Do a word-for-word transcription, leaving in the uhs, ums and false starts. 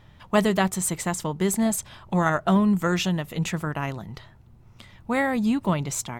whether that's a successful business or our own version of Introvert Island. Where are you going to start?